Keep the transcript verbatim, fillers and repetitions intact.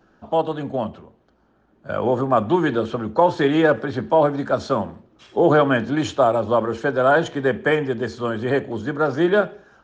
Na pauta do encontro, é, houve uma dúvida sobre qual seria a principal reivindicação, ou realmente listar as obras federais que dependem de decisões de recursos de Brasília,